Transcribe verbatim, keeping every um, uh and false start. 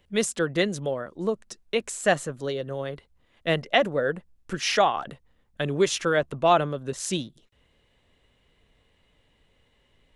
Mister Dinsmore looked excessively annoyed, and Edward pshawed, and wished her at the bottom of the sea.